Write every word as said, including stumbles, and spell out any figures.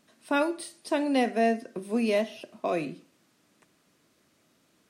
Ffawt tangnefedd fwyell hoe.